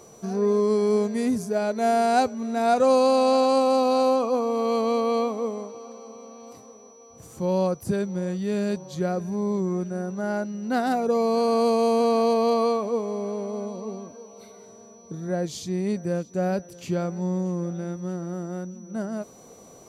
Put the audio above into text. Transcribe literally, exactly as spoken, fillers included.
رو میزنم نرو فاطمه جوون من نرو رشید قد کمون من نرو